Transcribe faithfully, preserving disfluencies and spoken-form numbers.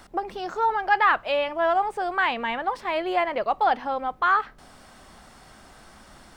บางทีเครื่องมันก็ดับเองเลยต้องซื้อใหม่ไหมมันต้องใช้เรียนนะเดี๋ยวก็เปิดเทอมแล้วปะ